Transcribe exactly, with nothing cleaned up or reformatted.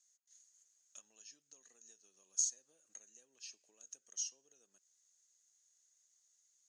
Amb l'ajut del ratllador de la ceba, ratlleu la xocolata per sobre de manera